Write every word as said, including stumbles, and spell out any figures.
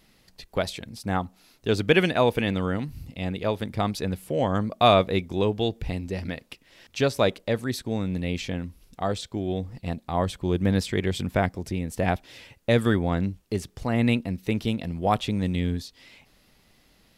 to questions. Now, there's a bit of an elephant in the room, and the elephant comes in the form of a global pandemic. Just like every school in the nation, our school and our school administrators and faculty and staff, everyone is planning and thinking and watching the news.